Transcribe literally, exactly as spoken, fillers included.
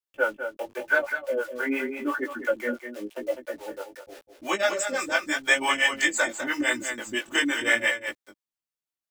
We understand that there were disagreements between the